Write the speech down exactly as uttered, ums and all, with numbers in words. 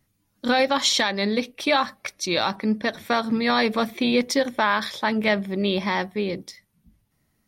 Roedd Osian yn licio actio ac yn perfformio efo Theatr Fach Llangefni hefyd.